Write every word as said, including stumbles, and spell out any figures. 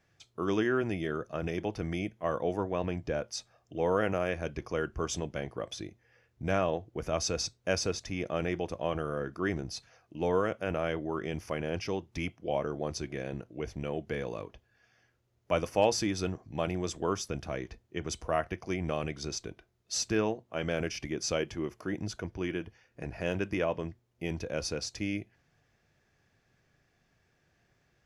Earlier in the year, unable to meet our overwhelming debts, Laura and I had declared personal bankruptcy. Now, with us as S S T unable to honor our agreements, Laura and I were in financial deep water once again with no bailout. By the fall season, money was worse than tight. It was practically non-existent. Still, I managed to get side two of Cretins completed and handed the album into S S T.